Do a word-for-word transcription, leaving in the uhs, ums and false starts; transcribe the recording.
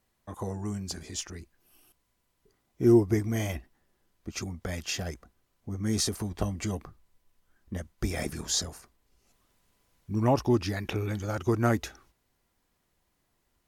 I call ruins of history. You're a big man, but you're in bad shape. With me it's a full-time job. Now behave yourself. Do not go gentle into that good night.